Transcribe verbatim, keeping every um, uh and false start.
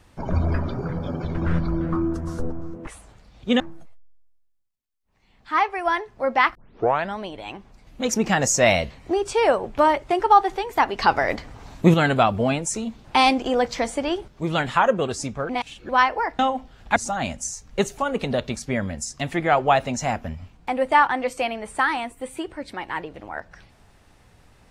You know... Hi everyone, we're back for our final meeting. Makes me kind of sad. Me too, but think of all the things that we covered. We've learned about buoyancy. And electricity. We've learned how to build a sea perch. And why it works. No, our science. It's fun to conduct experiments and figure out why things happen. And without understanding the science, the sea perch might not even work.